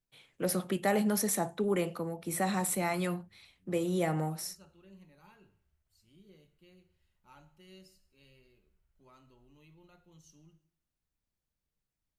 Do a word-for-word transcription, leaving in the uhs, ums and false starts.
los hospitales no se saturen como quizás hace años No se veíamos. satura en general. Sí, es que antes, eh, cuando uno iba a una consulta,